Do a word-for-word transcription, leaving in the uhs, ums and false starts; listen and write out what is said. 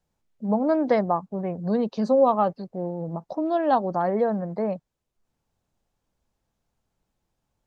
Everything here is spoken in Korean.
먹는데 막 우리 눈이 계속 와가지고 막 콧물 나고 난리였는데